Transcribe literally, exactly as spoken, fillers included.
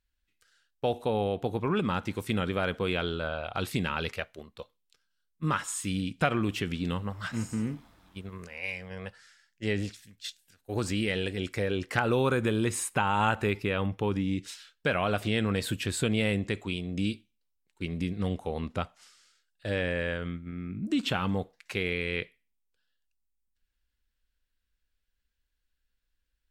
poco, poco problematico, fino ad arrivare poi al, al finale, che è appunto Massi, taralluce vino, no? Massi, mm-hmm. non è, non è, è, così è il, il, il calore dell'estate che ha un po' di... però alla fine non è successo niente, quindi, quindi non conta. Eh, diciamo che